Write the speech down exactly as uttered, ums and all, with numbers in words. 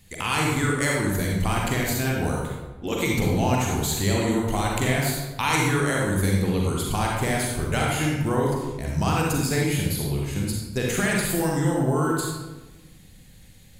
I Hear Everything Podcast Network. Looking to launch or scale your podcast? I Hear Everything delivers podcast production, growth, and monetization solutions that transform your words